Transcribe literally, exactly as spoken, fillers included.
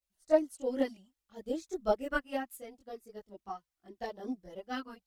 Textile ಸ್ಟೋರಲ್ಲಿ ಅದೆಷ್ಟು ಬಗೆ ಬಗೆಯಾದ ಸೆಂಟ್ಗಳು ಸಿಗತ್ವಪ್ಪ ಅಂತ ನಂಗ್ ಬೆರಗಾಗೋಯ್ತು.